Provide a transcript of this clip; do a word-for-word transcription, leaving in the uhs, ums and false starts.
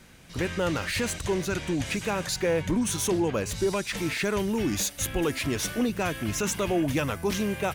Května na šest koncertů chicagské blues soulové zpěvačky Sharon Lewis společně s unikátní sestavou Jana Kořínka